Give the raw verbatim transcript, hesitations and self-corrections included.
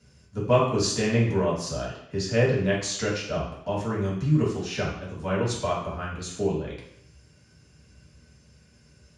The buck was standing broadside, his head and neck stretched up, offering a beautiful shot at the vital spot behind his foreleg.